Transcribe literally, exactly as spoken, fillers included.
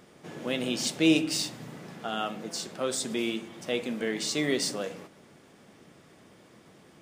When he speaks, um, it's supposed to be taken very seriously.